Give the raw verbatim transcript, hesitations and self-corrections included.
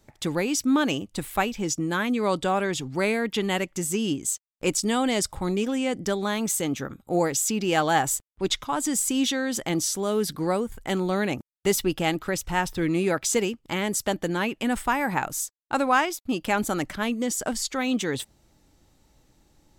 to raise money to fight his nine-year-old daughter's rare genetic disease. It's known as Cornelia de Lange syndrome, or C D L S, which causes seizures and slows growth and learning. This weekend, Chris passed through New York City and spent the night in a firehouse. Otherwise, he counts on the kindness of strangers.